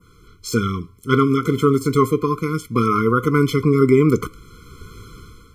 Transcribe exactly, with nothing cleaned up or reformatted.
So I'm not going to turn this into a football cast, but I recommend checking out a game. The